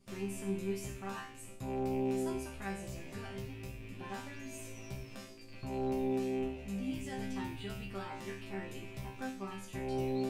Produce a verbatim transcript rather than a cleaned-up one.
bring some new surprise. Some surprises are good, but others... These are the times you'll be glad you're carrying Pepper Blaster two.